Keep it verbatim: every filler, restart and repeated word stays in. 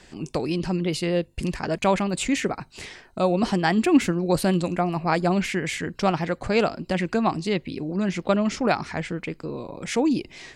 抖音他们这些平台的招商的趋势吧。呃，我们很难证实如果算总账的话，央视是赚了还是亏了，但是跟往届比，无论是观众数量还是这个收益，